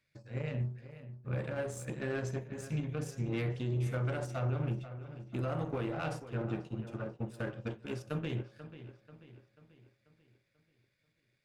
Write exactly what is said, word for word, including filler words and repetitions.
É, é, é sempre esse nível assim, e aqui a gente foi abraçado realmente. E lá no Goiás, que é onde aqui a gente vai com certa frequência também.